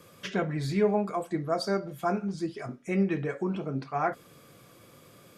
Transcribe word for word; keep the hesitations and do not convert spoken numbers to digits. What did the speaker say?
Zur Stabilisierung auf dem Wasser befanden sich am Ende der unteren Tragfläche